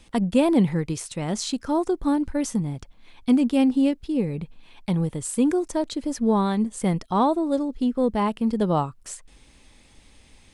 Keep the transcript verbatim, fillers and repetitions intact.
Again in her distress, she called upon Percinet, and again he appeared, and with a single touch of his wand sent all the little people back into the box.